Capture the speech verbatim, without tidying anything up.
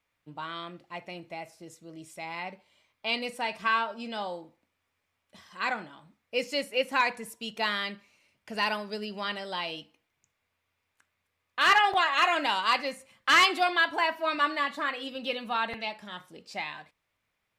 bombed. I think that's just really sad. And it's like how, you know, I don't know. It's just, it's hard to speak on because I don't really want to like, I don't want, I don't know. I just, I enjoy my platform. I'm not trying to even get involved in that conflict, child.